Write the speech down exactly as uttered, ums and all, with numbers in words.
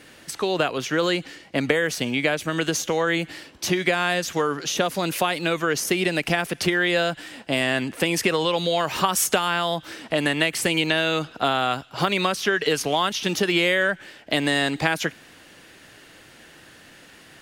School that was really embarrassing. You guys remember this story? Two guys were shuffling, fighting over a seat in the cafeteria, and things get a little more hostile. And then next thing you know, uh, honey mustard is launched into the air, and then Pastor